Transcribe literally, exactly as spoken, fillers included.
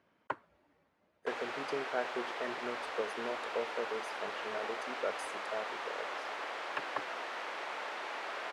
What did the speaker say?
The competing package EndNote does not offer this functionality, but Citavi does.